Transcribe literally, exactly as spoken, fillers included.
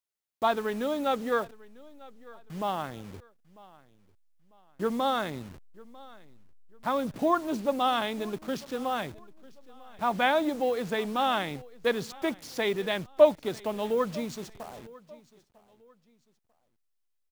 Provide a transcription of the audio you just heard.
By the renewing of your mind. Your mind. How important is the mind in the Christian life? How valuable is a mind that is fixated and focused on the Lord Jesus Christ?